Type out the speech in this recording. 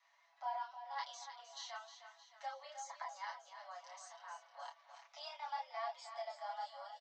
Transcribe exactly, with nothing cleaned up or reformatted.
Parang nais mo rin siyang gawin sa kanya ang ginawa niya sa kapwa. Kaya naman labis talaga ngayon